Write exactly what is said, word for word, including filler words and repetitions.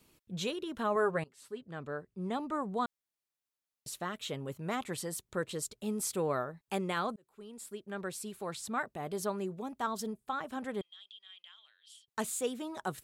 J D Power ranked Sleep Number number one satisfaction with mattresses purchased in-store. And now the Queen Sleep Number C four Smart Bed is only one thousand five hundred ninety-nine dollars, a saving of